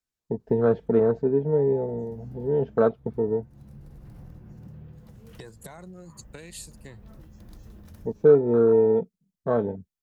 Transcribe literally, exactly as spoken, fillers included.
E que tens mais experiência, diz-me aí um, diz-me uns pratos para fazer. É de carne, de peixe, de quê? Isso é de. Olha,